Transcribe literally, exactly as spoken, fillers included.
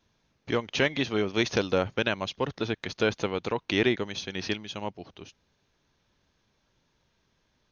Pyeongchangis võivad võistelda Venemaa sportlased, kes tõestavad ROK-i erikomisjoni silmis oma puhtust.